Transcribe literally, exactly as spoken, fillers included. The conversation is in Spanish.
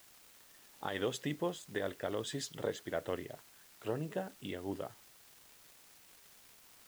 Hay dos tipos de alcalosis respiratoria: crónica y aguda.